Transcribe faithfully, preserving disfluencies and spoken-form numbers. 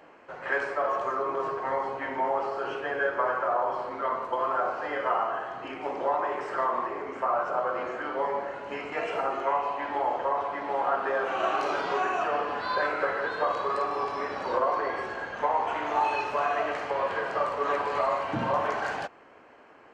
Christoph Columbus Prince du Mons zur Stelle, weiter außen kommt Bonner Serra, die Ubromix kommt ebenfalls, aber die Führung geht jetzt an Prince du Mons. Prince du Mons an der anderen Position, dahinter Christoph Columbus mit Ubromix. Prince du Mons mit zwei Längen vor Christoph Columbus auf Ubromix.